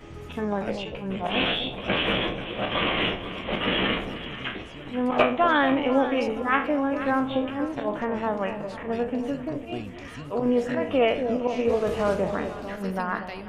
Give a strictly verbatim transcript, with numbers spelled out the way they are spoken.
And we're going to convert. And when we're done, it won't be exactly like ground chicken. It will kind of have like this kind of a consistency. But when you cook it, you won't be able to tell a difference between that